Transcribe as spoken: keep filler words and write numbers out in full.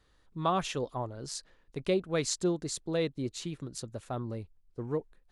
Marshal honours, the gateway still displayed the achievements of the family, the Rook,